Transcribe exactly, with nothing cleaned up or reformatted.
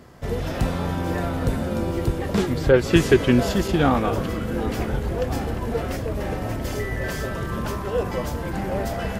Celle-ci, c'est une six cylindres.